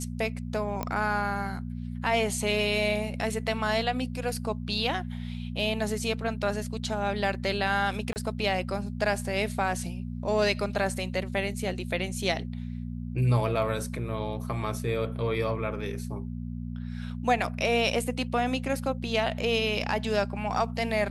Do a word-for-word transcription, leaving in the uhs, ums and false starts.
respecto a, a ese, a ese tema de la microscopía. Eh, no sé si de pronto has escuchado hablar de la microscopía de contraste de fase o de contraste interferencial diferencial. No, la verdad es que no, jamás he o- oído hablar de eso. Bueno, eh, este tipo de microscopía eh, ayuda como a obtener